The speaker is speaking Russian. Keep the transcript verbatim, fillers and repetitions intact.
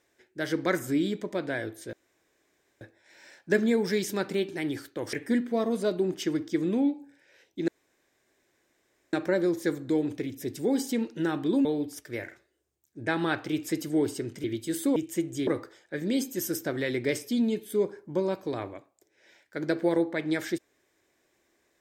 Даже борзые попадаются. Да мне уже и смотреть на них тошно. Эркюль Пуаро задумчиво кивнул и направился в дом тридцать восемь на Блум-Роуд-сквер. Дома тридцать восемь, тридцать девять вместе составляли гостиницу «Балаклава». Когда Пуаро, поднявшись